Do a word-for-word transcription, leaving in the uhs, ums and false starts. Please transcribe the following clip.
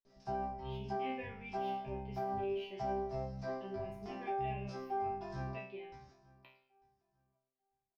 She never reached her destination and was never heard of again.